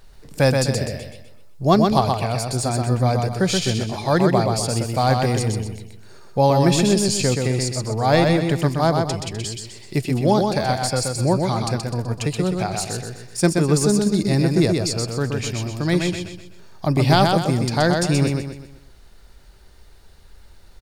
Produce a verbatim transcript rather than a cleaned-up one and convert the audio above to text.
Fed Today, one podcast designed to provide the Christian a hearty Bible study five days a week. While our mission is to showcase a variety of different Bible teachers, if you want to access more content from a particular pastor, simply listen to the end of the episode for additional information. On behalf of the entire team